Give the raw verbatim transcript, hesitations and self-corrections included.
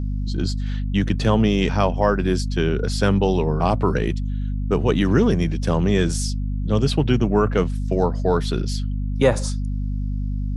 is you could tell me how hard it is to assemble or operate, but what you really need to tell me is, no, this will do the work of four horses. Yes.